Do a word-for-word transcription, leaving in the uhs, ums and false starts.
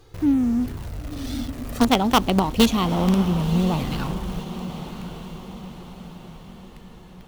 อืมสงสัยต้องกลับไปบอกพี่ชายแล้วว่ามันอยู่ยังไม่ไหวแล้ว